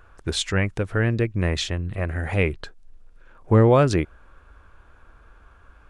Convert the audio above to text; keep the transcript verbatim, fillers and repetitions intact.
the strength of her indignation and her hate. Where was he?